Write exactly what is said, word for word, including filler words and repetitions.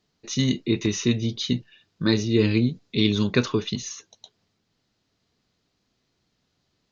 Bati était Sédiq Maziheri et ils ont quatre fils.